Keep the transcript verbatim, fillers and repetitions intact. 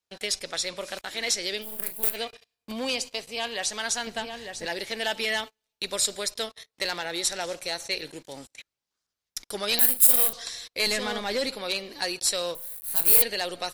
que paseen por Cartagena y se lleven un recuerdo muy especial de la Semana Santa, de la Virgen de la Piedad y, por supuesto, de la maravillosa labor que hace el Grupo once. Como bien ha dicho el hermano mayor y como bien ha dicho Javier de la agrupación